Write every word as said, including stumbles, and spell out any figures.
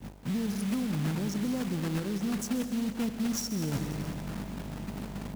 Бездумно разглядывая разноцветный пятна света.